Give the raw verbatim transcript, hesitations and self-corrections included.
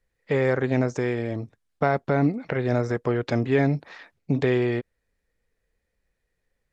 eh, rellenas de papa, rellenas de pollo también, de